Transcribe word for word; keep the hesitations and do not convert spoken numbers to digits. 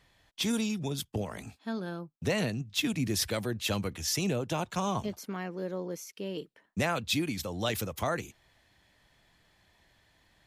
Judy was boring. Hello. Then Judy discovered Chumba Casino dot com. It's my little escape. Now Judy's the life of the party.